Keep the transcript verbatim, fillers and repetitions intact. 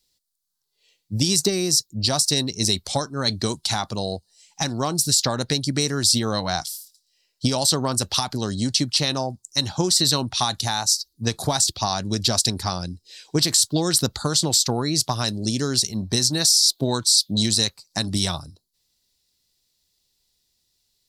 These days, Justin is a partner at Goat Capital and runs the startup incubator Zero F. He also runs a popular YouTube channel and hosts his own podcast, The Quest Pod with Justin Kan, which explores the personal stories behind leaders in business, sports, music, and beyond.